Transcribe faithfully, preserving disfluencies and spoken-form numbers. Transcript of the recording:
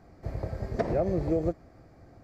Yalnız yolda